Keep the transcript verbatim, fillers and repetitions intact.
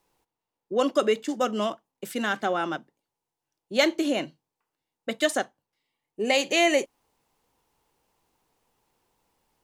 wonko ɓe cuɓatno e fina tawa maɓɓe yanti hen ɓe cosat leyɗele